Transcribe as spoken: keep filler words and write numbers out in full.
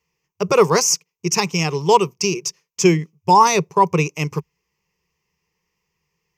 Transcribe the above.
A bit of risk. You're taking out a lot of debt to buy a property and